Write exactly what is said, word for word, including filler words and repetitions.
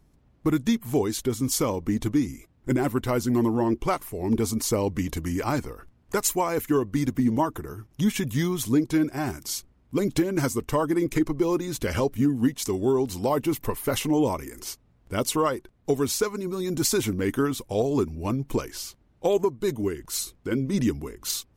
But a deep voice doesn't sell B two B, and advertising on the wrong platform doesn't sell B two B either. That's why if you're a B two B marketer, you should use LinkedIn ads. LinkedIn has the targeting capabilities to help you reach the world's largest professional audience. That's right, over seventy million decision makers all in one place. All the big wigs, then medium wigs,